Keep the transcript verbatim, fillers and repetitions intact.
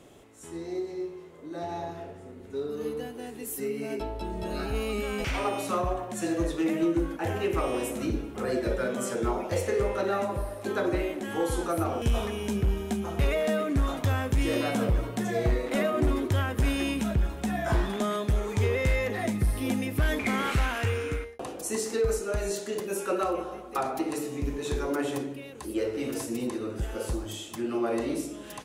Olá pessoal, sejam todos bem-vindos. Aqui quem fala é S D, rei da tradicional. Este é o meu canal e também vosso canal. Eu nunca vi, eu nunca vi uma mulher que me faz babar. Se inscreva se não é inscrito nesse canal, ative este vídeo, deixa a mais gente e ative o sininho de notificações. You know what it is?